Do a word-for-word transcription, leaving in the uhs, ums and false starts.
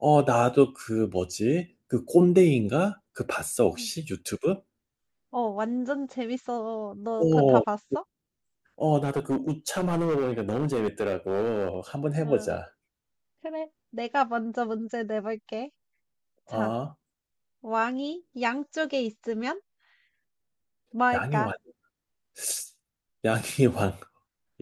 어, 나도 그 뭐지? 그 꼰대인가? 그 봤어, 응. 혹시? 유튜브? 어, 완전 재밌어. 너 그거 다 어, 봤어? 어, 나도 그 우참하는 거 보니까 너무 재밌더라고. 한번 응. 해보자. 그래. 내가 먼저 문제 내볼게. 자, 어, 왕이 양쪽에 있으면 양이 왕, 뭘까? 양이 왕,